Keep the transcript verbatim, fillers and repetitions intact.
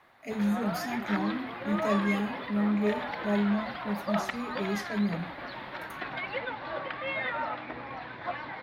Elle joue en cinq langues: l'italien, l'anglais, l'allemand, le français et l'espagnol.